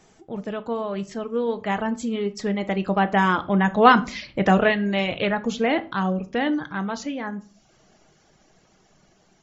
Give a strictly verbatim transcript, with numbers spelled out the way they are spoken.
Urteroko hitzordu garrantzitsuenetariko bata honakoa, eta horren erakusle aurten hamasei